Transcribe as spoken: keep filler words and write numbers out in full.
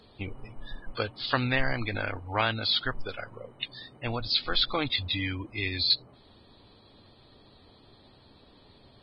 anyway. But from there, I'm going to run a script that I wrote. And what it's first going to do is